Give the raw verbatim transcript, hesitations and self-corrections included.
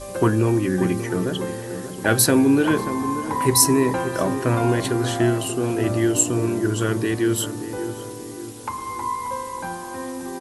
polinom gibi birikiyorlar. Abi sen bunları hepsini alttan almaya çalışıyorsun, ediyorsun, göz ardı ediyorsun.